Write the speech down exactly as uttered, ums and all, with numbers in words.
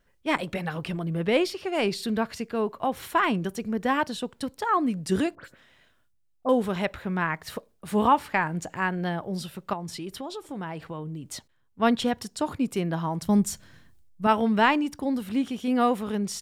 Ja, ik ben daar ook helemaal niet mee bezig geweest. Toen dacht ik ook, oh fijn, dat ik me daar dus ook totaal niet druk over heb gemaakt vo- voorafgaand aan uh, onze vakantie. Het was er voor mij gewoon niet. Want je hebt het toch niet in de hand. Want waarom wij niet konden vliegen ging over een